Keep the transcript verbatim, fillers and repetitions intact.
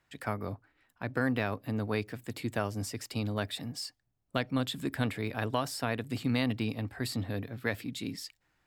Chicago, I burned out in the wake of the two thousand sixteen elections. Like much of the country, I lost sight of the humanity and personhood of refugees.